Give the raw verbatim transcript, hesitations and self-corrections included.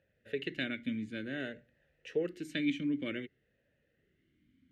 فکر ترقه میزدن چرت سگشون رو پاره می